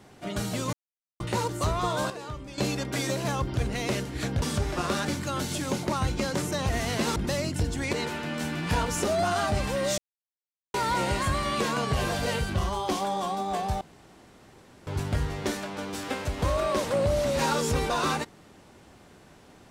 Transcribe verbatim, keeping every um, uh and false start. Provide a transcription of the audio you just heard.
You help me to be the helping hand. Somebody come true, quiet sound makes a dream. Help somebody. Give a little bit more. Help somebody.